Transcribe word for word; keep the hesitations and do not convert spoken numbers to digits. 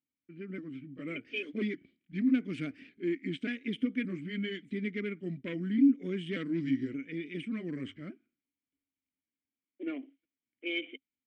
Una cosa sin parar. Oye, dime una cosa, eh, ¿está esto que nos viene tiene que ver con Paulín o es ya Rüdiger? ¿Es una borrasca? No, es